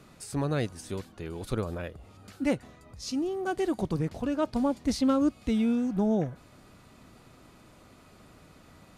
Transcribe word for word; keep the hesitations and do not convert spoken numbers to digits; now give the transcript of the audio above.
進まないですよっていう恐れはない。で死人が出ることでこれが止まってしまうっていうのを